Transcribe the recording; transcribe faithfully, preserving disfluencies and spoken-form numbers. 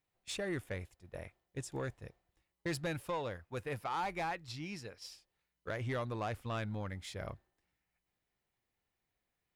Share your faith today. It's worth it. Here's Ben Fuller with If I Got Jesus right here on the Lifeline Morning Show.